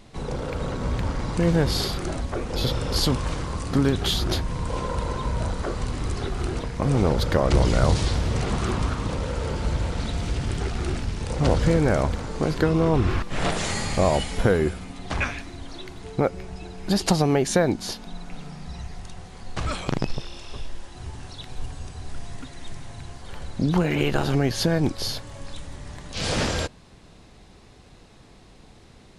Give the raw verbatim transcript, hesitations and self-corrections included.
Look at this. Just so glitched. I don't know what's going on now. Oh, up here now. What's going on? Oh, poo. Look, this doesn't make sense. Really doesn't make sense.